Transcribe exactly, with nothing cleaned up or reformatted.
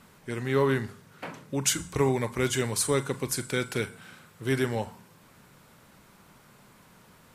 jer mi ovim uči, prvo unapređujemo svoje kapacitete, vidimo